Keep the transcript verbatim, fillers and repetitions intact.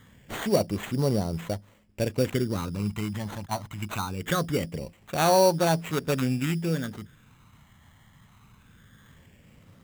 sua testimonianza per quel che riguarda l'intelligenza artificiale. Ciao Pietro. Ciao, grazie per l'invito innanzitutto.